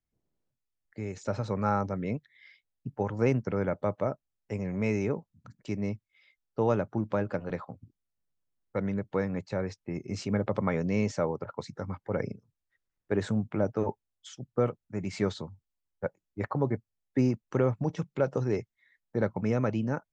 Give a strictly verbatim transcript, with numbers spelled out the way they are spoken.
que está sazonada también, y por dentro de la papa, en el medio, tiene toda la pulpa del cangrejo. También le pueden echar este, encima de la papa mayonesa o otras cositas más por ahí, ¿no? Pero es un plato súper delicioso. O sea, y es como que pi- pruebas muchos platos de, de la comida marina